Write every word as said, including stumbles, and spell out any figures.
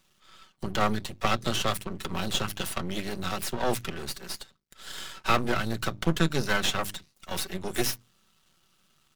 und damit die Partnerschaft und Gemeinschaft der Familie nahezu aufgelöst ist, haben wir eine kaputte Gesellschaft aus Egoisten.